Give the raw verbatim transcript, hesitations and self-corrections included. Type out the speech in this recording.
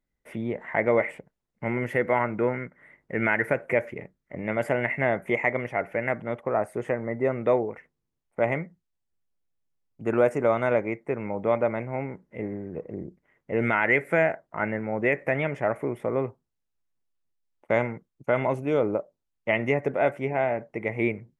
في حاجة وحشة، هم مش هيبقوا عندهم المعرفة الكافية ان مثلا احنا في حاجة مش عارفينها بندخل على السوشيال ميديا ندور. فاهم؟ دلوقتي لو انا لقيت الموضوع ده منهم ال- ال- المعرفة عن المواضيع التانية مش عارفوا يوصلوا لها. فاهم؟ فاهم قصدي ولا لا؟ يعني دي هتبقى فيها اتجاهين.